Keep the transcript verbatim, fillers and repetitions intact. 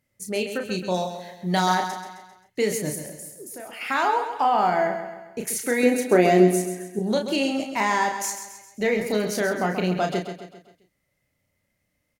It's made for people, not businesses. So how are experienced brands looking at their influencer marketing budget?